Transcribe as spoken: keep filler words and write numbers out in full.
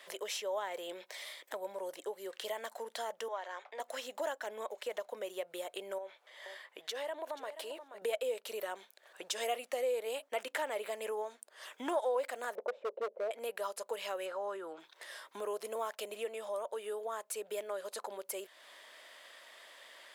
ucio wari naguo muruthi ugiukira na kuruta ndwara na kuhingura kanua ukienda kumeria mbia ino. Njohera muthamaki mbia iyo ikirira njohera rita riri na ndikanariganirwo no owe kana thiku ciukite ningahota kuriha wega uyu. Muruthi ni wakenirio ni uhoro uyu wa ati mbia no ihote kumuteithia